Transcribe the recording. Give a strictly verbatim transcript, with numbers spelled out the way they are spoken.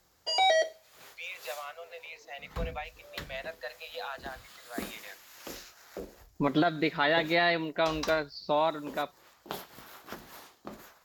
वीर जवानों ने, वीर सैनिकों ने भाई कितनी मेहनत करके ये आजादी दिलवाई है। मतलब दिखाया गया है उनका उनका शौर्य, उनका